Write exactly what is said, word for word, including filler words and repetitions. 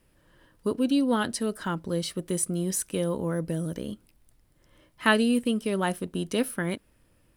What would you want to accomplish with this new skill or ability? How do you think your life would be different